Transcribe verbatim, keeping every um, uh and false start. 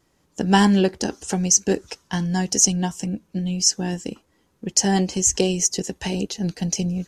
The man looked up from his book and, noticing nothing newsworthy, returned his gaze to the page and continued.